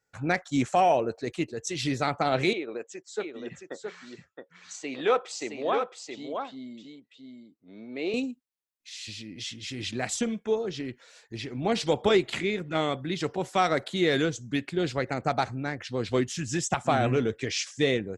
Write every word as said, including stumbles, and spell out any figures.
qui est fort, là, tout le kit, là, je les entends rire, là, tu sais, tout ça, là, tout ça, puis c'est là, puis c'est moi, puis c'est moi, puis, puis, mais je, je, je, je l'assume pas. Je, je, moi, je vais pas écrire d'emblée, je vais pas faire, OK, là, ce bit-là, je vais être en tabarnak, je vais, je vais utiliser cette affaire-là mm-hmm. là, que je fais, là,